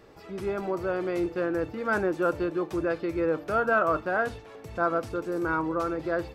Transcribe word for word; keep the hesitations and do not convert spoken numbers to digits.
دستگیری مزاحم اینترنتی و نجات دو کودک گرفتار در آتش توسط ماموران گشت